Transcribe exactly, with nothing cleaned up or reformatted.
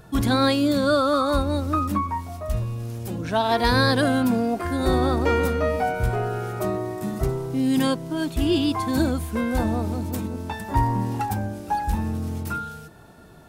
Au jardin de mon cœur, une petite fleur